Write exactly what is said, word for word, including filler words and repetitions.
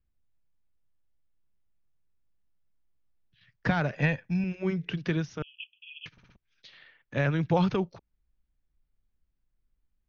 Cara, é muito interessante. É, não importa o